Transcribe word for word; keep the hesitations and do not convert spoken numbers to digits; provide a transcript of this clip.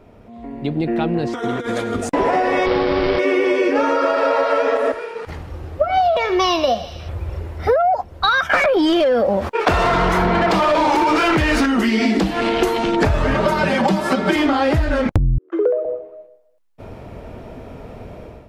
Dia punya calmness dia pegang bola. Wait a minute. Who are you? Everybody wants to be my enemy.